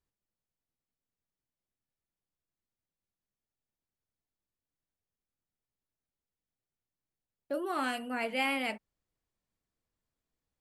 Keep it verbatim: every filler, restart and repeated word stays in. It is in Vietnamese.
Đúng rồi, ngoài ra là